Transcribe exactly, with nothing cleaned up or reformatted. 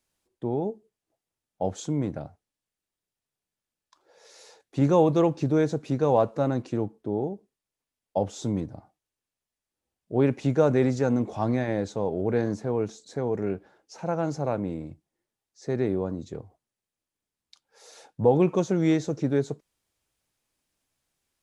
없습니다. 비가 오도록 기도해서 비가 왔다는 기록도 없습니다. 오히려 비가 내리지 않는 광야에서 오랜 세월, 세월을 살아간 사람이 세례 요한이죠. 먹을 것을 위해서 기도해서